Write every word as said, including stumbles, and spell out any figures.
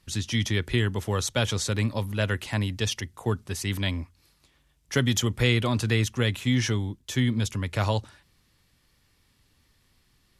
is due to appear before a special sitting of Letterkenny District Court this evening. Tributes were paid on today's Greg Hughes show to Mister McCahill.